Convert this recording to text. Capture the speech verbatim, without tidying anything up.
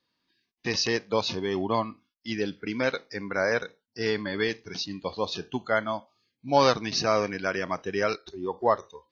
T C doce B Hurón y del primer Embraer E M B trescientos doce Tucano modernizado en el área material Río Cuarto.